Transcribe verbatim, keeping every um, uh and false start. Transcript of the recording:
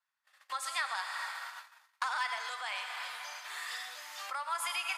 Maksudnya apa? Oh, ada lupa ya? Promosi dikit